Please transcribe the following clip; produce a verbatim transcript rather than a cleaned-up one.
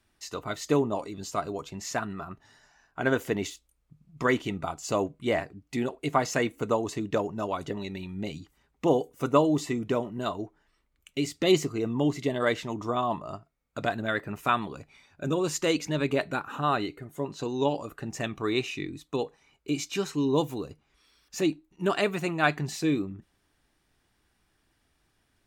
stuff. I've still not even started watching Sandman. I never finished Breaking Bad. So yeah, do not. If I say for those who don't know, I generally mean me. But for those who don't know, it's basically a multi-generational drama about an American family. And though the stakes never get that high, it confronts a lot of contemporary issues. But it's just lovely. See, not everything I consume